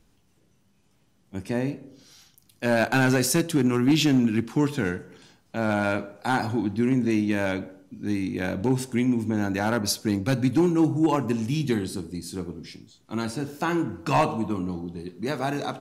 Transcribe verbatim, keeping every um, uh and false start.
Okay? Uh, and as I said to a Norwegian reporter uh, who, during the, uh, the uh, both Green Movement and the Arab Spring, but we don't know who are the leaders of these revolutions. And I said, thank God we don't know who they are. We have had it up